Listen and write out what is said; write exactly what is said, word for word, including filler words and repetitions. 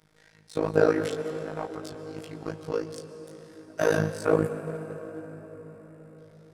So allow yourself an opportunity if you would, please. Uh, so